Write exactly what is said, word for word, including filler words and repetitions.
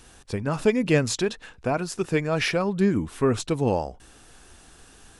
Say nothing against it, that is the thing I shall do first of all.